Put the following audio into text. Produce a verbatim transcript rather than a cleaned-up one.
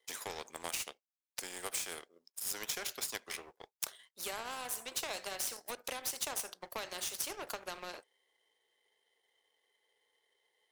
И холодно, Маша. Ты вообще замечаешь, что снег уже выпал? Я замечаю, да. Вот прямо сейчас это буквально ощутимо, когда мы